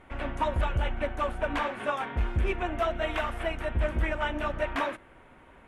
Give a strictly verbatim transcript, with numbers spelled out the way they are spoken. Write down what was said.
Compose art like the ghost of Mozart. Even though they all say that they're real, I know that most